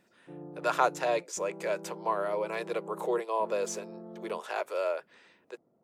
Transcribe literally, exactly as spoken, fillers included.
the hot tags like uh, tomorrow, and I ended up recording all this, and we don't have uh, the